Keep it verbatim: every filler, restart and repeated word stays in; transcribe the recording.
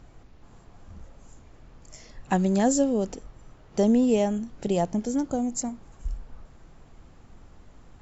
а меня зовут дамиен приятно познакомиться